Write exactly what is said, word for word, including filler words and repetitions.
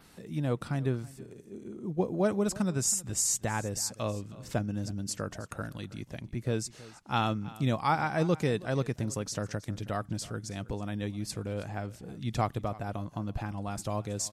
you know, kind of what what what is kind of the the status of feminism in Star Trek currently? Do you think? Because um, you know, I, I look at I look at things like Star Trek Into Darkness, for example, and I know you sort of have you talked about that on, on the panel last August.